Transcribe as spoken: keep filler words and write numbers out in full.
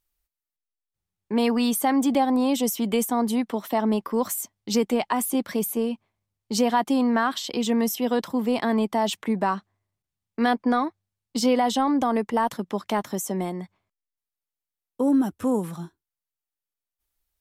Mais oui, samedi dernier, je suis descendue pour faire mes courses. J'étais assez pressée. J'ai raté une marche et je me suis retrouvée un étage plus bas. Maintenant, j'ai la jambe dans le plâtre pour quatre semaines. Oh, ma pauvre!